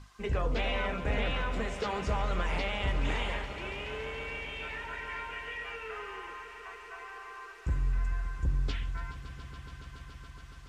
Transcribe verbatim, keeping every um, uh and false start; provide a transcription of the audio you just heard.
They go bam, bam, Flintstones all in my hand, man.